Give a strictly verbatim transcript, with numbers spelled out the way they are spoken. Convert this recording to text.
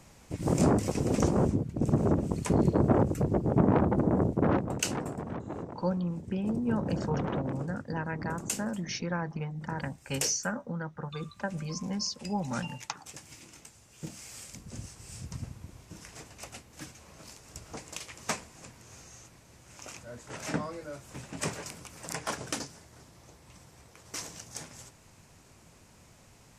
Con impegno e fortuna la ragazza riuscirà a diventare anch'essa una provetta business woman. That's strong enough.